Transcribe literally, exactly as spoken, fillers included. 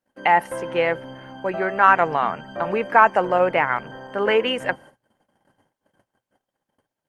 F's to give, well, you're not alone. And we've got the lowdown. The ladies of